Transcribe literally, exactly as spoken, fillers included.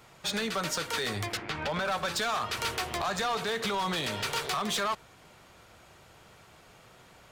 नहीं बन सकते। ओ मेरा बच्चा, आ जाओ देख लो हमें, हम शराब